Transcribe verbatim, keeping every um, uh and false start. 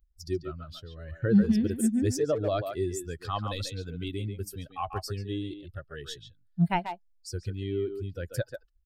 do, but I'm not sure where I heard mm-hmm, this, but it's, mm-hmm. they say that luck is the combination of the meeting between opportunity and preparation. Okay. So can you, can you like, t-